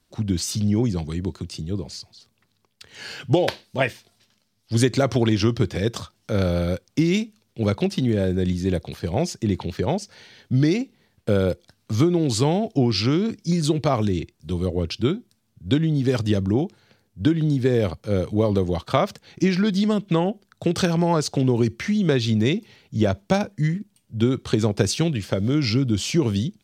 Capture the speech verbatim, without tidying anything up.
beaucoup de signaux, ils envoyaient beaucoup de signaux dans ce sens. Bon, bref, vous êtes là pour les jeux peut-être, euh, et on va continuer à analyser la conférence et les conférences, mais euh, venons-en aux jeux. Ils ont parlé d'Overwatch deux, de l'univers Diablo, de l'univers euh, World of Warcraft, et je le dis maintenant, contrairement à ce qu'on aurait pu imaginer, il n'y a pas eu de présentation du fameux jeu de survie